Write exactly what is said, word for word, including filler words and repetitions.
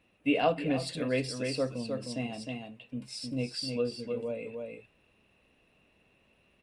The alchemist erased the circle in the sand, and the snake slithered away.